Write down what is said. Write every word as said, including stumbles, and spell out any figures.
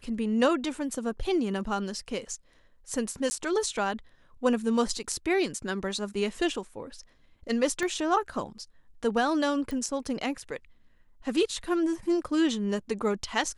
can be no difference of opinion upon this case, since Mister Lestrade, one of the most experienced members of the official force, and Mister Sherlock Holmes, the well-known consulting expert, have each come to the conclusion that the grotesque